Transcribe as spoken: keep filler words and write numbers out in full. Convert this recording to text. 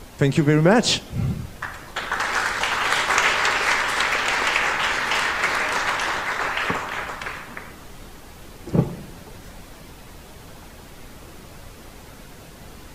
Thank you very much.